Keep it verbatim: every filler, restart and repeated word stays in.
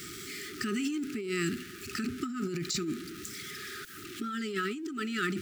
கதையின் பெயர் கற்பக விருட்சம். மாலை ஐந்து மணி அடி